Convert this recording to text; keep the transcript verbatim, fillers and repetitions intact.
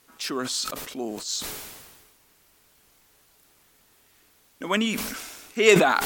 rapturous applause. Now, when you hear that,